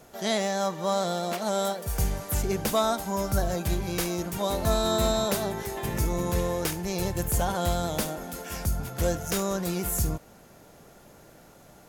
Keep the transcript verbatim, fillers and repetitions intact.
خیابان تباهو لگیر ما دونی دتا بدونی تو